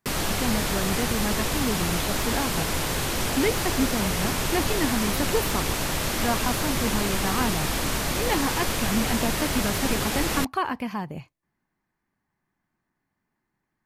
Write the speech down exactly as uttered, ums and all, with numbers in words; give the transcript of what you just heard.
كانت والدتها تقول للشخص الآخر: ليست مثالية لكنها ليست للصبر. راح صوتها يتعالى: إنها أذكى من أن ترتكب سرقة حمقاء كهذه.